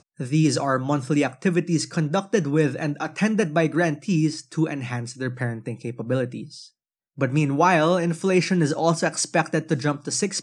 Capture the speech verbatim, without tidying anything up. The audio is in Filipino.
These are monthly activities conducted with and attended by grantees to enhance their parenting capabilities. But meanwhile, inflation is also expected to jump to six